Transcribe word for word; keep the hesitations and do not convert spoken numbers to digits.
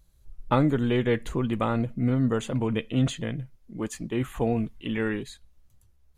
Anger later told the band members about the incident, which they found hilarious.